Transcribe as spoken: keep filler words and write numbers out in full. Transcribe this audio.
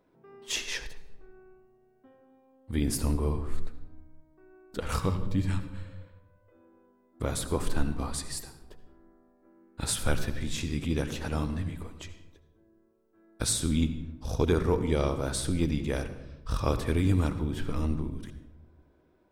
چی شده؟ وینستون گفت در خواب دیدم و از گفتن باز ایستاد. از فرط پیچیدگی در کلام نمی گنجید. از سوی خود رؤیا و از سوی دیگر خاطره مربوط به آن بود